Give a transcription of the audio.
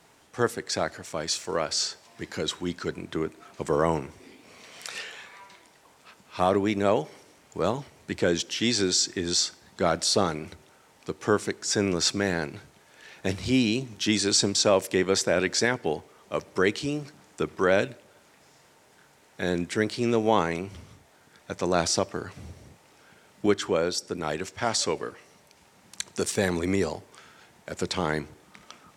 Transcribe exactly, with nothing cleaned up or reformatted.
perfect sacrifice for us because we couldn't do it of our own. How do we know? Well, because Jesus is God's Son, the perfect, sinless man. And he, Jesus himself, gave us that example of breaking the bread and drinking the wine at the Last Supper, which was the night of Passover, the family meal at the time